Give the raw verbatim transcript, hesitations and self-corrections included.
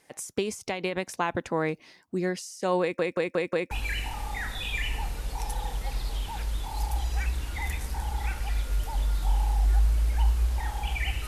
At Space Dynamics Laboratory, we are so excited.